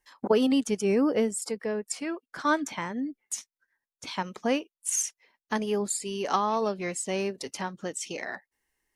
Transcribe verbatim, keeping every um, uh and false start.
What you need to do is to go to Content, Templates, and you'll see all of your saved templates here.